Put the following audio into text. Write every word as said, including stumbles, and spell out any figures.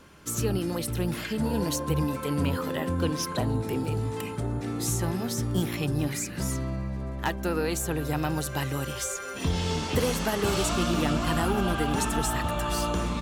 Y nuestro ingenio nos permiten mejorar constantemente. Somos ingeniosos. A todo eso lo llamamos valores. Tres valores que guían cada uno de nuestros actos.